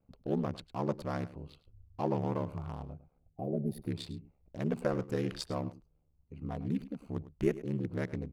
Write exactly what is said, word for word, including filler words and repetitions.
ondanks alle twijfels, alle horrorverhalen, alle discussie en de felle tegenstand, is mijn liefde voor dit indrukwekkende